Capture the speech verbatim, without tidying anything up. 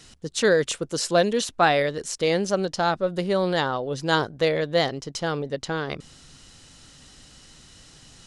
The church, with the slender spire that stands on the top of the hill now, was not there then to tell me the time.